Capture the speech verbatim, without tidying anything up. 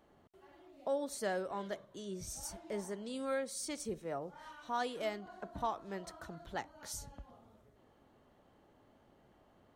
Also on the east is the newer Cityville high-end apartment complex.